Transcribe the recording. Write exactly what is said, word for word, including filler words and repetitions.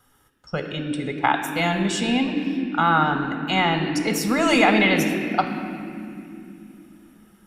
put into the CAT scan machine. Um, and it's really, I mean, it is a